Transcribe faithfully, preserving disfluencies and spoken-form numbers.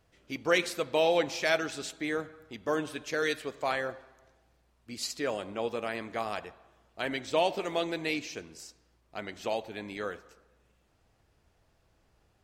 He breaks the bow and shatters the spear. He burns the chariots with fire. Be still and know that I am God. I am exalted among the nations. I am exalted in the earth.